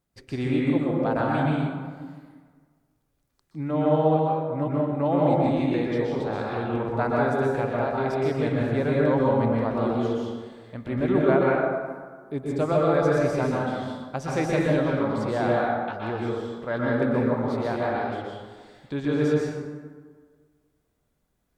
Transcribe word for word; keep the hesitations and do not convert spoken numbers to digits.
Escribí como para mí. No, no, no, no omití, de hecho, o sea, lo importante de esta carta es que me refiero en todo momento a Dios. En primer lugar, te estoy hablando de hace seis años. Hace seis años yo no conocía a Dios, realmente no conocía a Dios. Entonces yo decía,